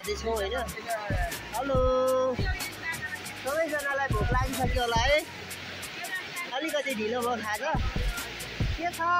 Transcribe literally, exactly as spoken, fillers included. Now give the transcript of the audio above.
छौँ होइन। हेलो सबैजनालाई भोक लागिसक्यो होला है, अलिकति ढिलो भयो खाजा। के छ